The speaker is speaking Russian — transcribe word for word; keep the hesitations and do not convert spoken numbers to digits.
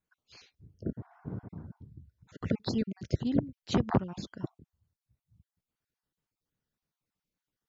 включи мультфильм чебурашка